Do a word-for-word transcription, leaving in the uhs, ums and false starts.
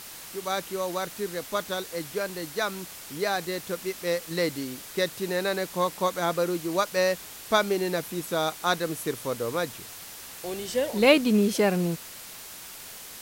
cuɓaki o wartirde potal e jonde jaam yaade to ɓiɓɓe leydi. kettine nane ko hokkoɓe habaruji woɓɓe pammini Nafisa Adam Sirfodo majju. Leydi Niger ni